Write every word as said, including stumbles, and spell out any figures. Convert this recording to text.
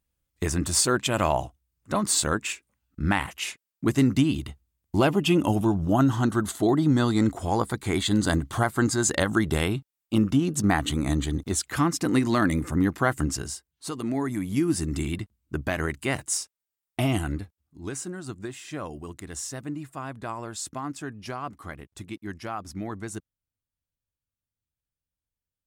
isn't to search at all. Don't search. Match with Indeed. Leveraging over one hundred forty million qualifications and preferences every day, Indeed's matching engine is constantly learning from your preferences. So the more you use Indeed, the better it gets. And listeners of this show will get a seventy-five dollars sponsored job credit to get your jobs more visible.